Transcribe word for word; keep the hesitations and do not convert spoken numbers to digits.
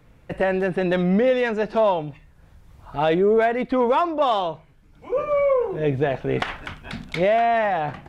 Attendance in the millions at home. Are you ready to rumble? Woo! Exactly. Yeah.